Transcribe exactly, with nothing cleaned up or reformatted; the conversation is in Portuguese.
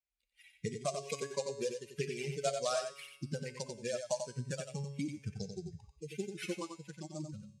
Ele fala sobre como ver essa experiência das lives e também como ver a falta de interação física com o público. Eu sempre show quando vocês estão cantando.